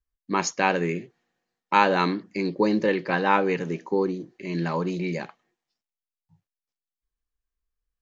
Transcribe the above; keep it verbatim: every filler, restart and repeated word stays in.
Más tarde, Adam encuentra el cadáver de Cory en la orilla.